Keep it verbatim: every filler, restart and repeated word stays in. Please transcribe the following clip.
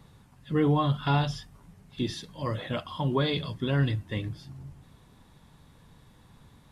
Everyone has his or her own way of learning things.